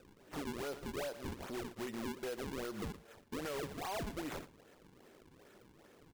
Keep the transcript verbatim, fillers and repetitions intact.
to the west of that, we, we can loop that in there. But, you know, obviously,